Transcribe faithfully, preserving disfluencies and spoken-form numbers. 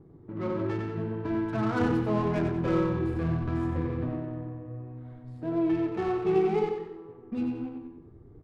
Time's forever frozen still, so you can hear me.